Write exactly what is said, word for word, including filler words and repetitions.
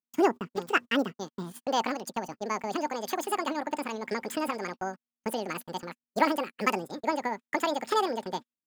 전혀 없다. 팩트가 아니다. 예. 네. 근데 그런 분들 지켜보죠. 이른바 그 현 정권의 최고 실세권자 한 명으로 꼽혔던 사람이면 그만큼 찾는 사람도 많았고 건설 일도 많았을 텐데 정말 이런 행태는 안 받았는지 이건 이제 그 검찰이 이제 그 캐내야 되는 문제일 텐데